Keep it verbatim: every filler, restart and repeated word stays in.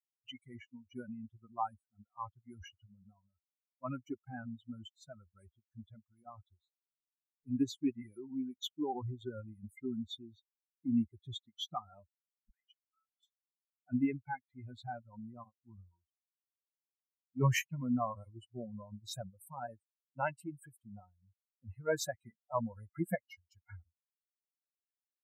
educational journey into the life and art of Yoshitomo Nara, one of Japan's most celebrated contemporary artists. In this video, we'll explore his early influences, unique artistic style, and the impact he has had on the art world. Yoshitomo Nara was born on December fifth, nineteen fifty-nine, in Hirosaki, Aomori Prefecture, Japan.